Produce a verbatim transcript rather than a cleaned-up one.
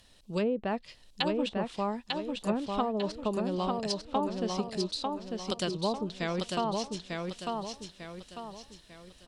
Way back, way Elvis back, far, Elvis grandfather was coming along as fast as he could, but that wasn't very fast.